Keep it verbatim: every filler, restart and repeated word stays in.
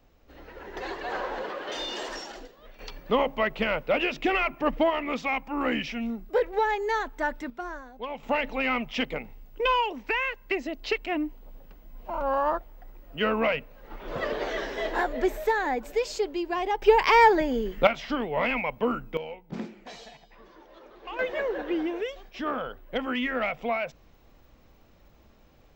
Nope, I can't. I just cannot perform this operation. But why not, Doctor Bob? Well, frankly, I'm chicken. No, that is a chicken. You're right. Uh, besides, this should be right up your alley. That's true. I am a bird dog. Are you really? Sure. Every year I fly...